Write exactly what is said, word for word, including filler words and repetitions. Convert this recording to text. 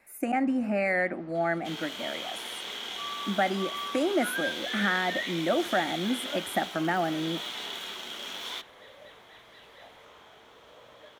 sandy-haired, warm, and gregarious. Buddy famously had no friends except for Melanie.